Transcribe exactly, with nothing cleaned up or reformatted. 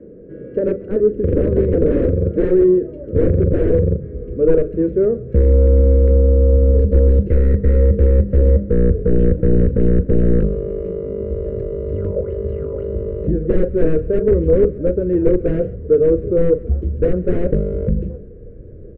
kind of aggressive sounding and a very versatile model of theater. He's got uh, several modes, not only low pass, but also band pass.